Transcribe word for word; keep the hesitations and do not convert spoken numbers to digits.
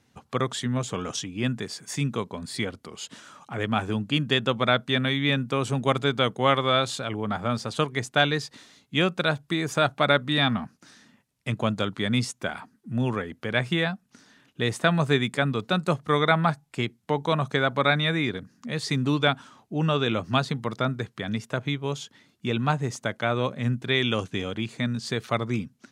Los próximos son los siguientes cinco conciertos. Además de un quinteto para piano y vientos, un cuarteto de cuerdas, algunas danzas orquestales y otras piezas para piano. En cuanto al pianista Murray Peragia, le estamos dedicando tantos programas que poco nos queda por añadir. Es sin duda uno de los más importantes pianistas vivos y el más destacado entre los de origen sefardí.